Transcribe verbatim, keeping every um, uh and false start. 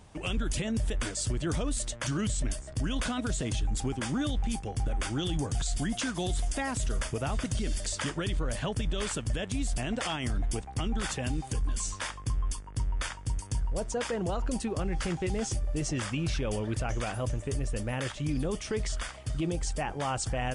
Under ten Fitness with your host, Drew Smith. Real conversations with real people that really works. Reach your goals faster without the gimmicks. Get ready for a healthy dose of veggies and iron with Under ten Fitness. What's up and welcome to Under ten Fitness. This is the show where we talk about health and fitness that matters to you. No tricks, gimmicks, fat loss, fad,